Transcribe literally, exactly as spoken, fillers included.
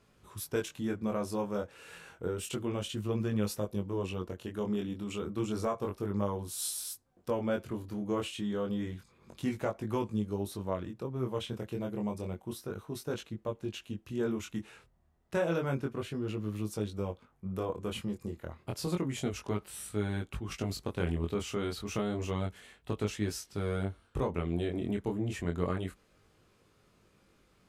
chusteczki jednorazowe, w szczególności w Londynie ostatnio było, że takiego mieli duży, duży zator, który miał sto metrów długości i oni kilka tygodni go usuwali. I to były właśnie takie nagromadzone chusteczki, patyczki, pieluszki. Te elementy prosimy, żeby wrzucać do, do, do śmietnika. A co zrobić na przykład z tłuszczem z patelni? Bo też słyszałem, że to też jest problem. Nie, nie, nie powinniśmy go ani w